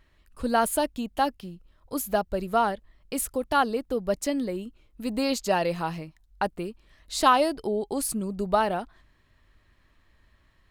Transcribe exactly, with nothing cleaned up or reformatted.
ਖੁਲਾਸਾ ਕੀਤਾ ਕਿ ਉਸ ਦਾ ਪਰਿਵਾਰ ਇਸ ਘੁਟਾਲੇ ਤੋਂ ਬਚਣ ਲਈ ਵਿਦੇਸ਼ ਜਾ ਰਿਹਾ ਹੈ ਅਤੇ ਸ਼ਾਇਦ ਉਹ ਉਸ ਨੂੰ ਦੁਬਾਰਾ